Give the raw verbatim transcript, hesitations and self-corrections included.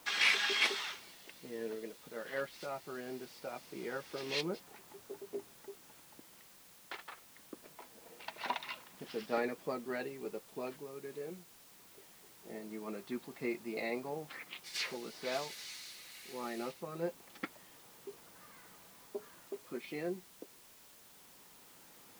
And we're going to put our air stopper in to stop the air for a moment. Get the Dynaplug ready with a plug loaded in. And you want to duplicate the angle, pull this out, line up on it, push in,